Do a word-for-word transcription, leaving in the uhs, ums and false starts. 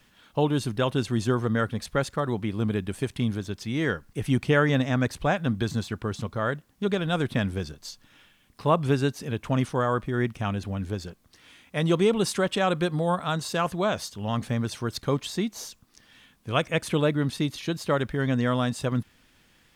Holders of Delta's Reserve American Express card will be limited to fifteen visits a year. If you carry an Amex Platinum business or personal card, you'll get another ten visits. Club visits in a twenty-four hour period count as one visit. And you'll be able to stretch out a bit more on Southwest, long famous for its coach seats. The like extra legroom seats should start appearing on the airline's seven